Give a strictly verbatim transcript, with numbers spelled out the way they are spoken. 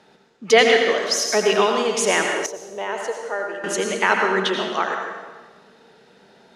Dendroglyphs are the only examples of massive carvings in Aboriginal art.